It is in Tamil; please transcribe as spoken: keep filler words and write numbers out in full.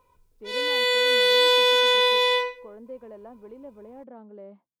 குழந்தைகள் எல்லாம் வெளியில விளையாடுறாங்களே.